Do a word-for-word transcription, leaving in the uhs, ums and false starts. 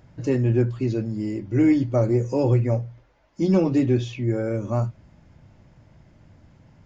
Centaines de prisonniers, bleuis par les horions, inondés de sueur